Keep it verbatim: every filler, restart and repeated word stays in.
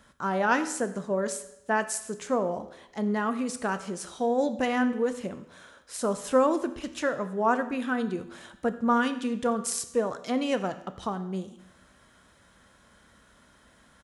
"Aye, aye," said the horse, "that's the Troll, and now he's got his whole band with him. So throw the pitcher of water behind you, but mind you don't spill any of it upon me."